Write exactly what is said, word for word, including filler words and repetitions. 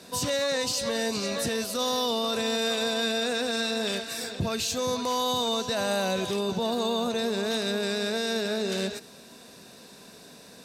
چشم انتظاره پاشو مادر دوباره